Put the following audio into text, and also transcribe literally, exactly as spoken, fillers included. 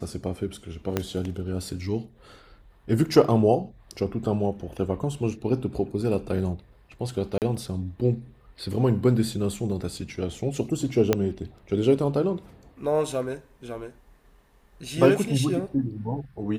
Ça s'est pas fait parce que j'ai pas réussi à libérer assez de jours. Et vu que tu as un mois, tu as tout un mois pour tes vacances, moi je pourrais te proposer la Thaïlande. Je pense que la Thaïlande c'est un bon, c'est vraiment une bonne destination dans ta situation, surtout si tu as jamais été. Tu as déjà été en Thaïlande? Non, jamais, jamais. J'y ai Bah écoute, niveau réfléchi, des hein. paiements, oui,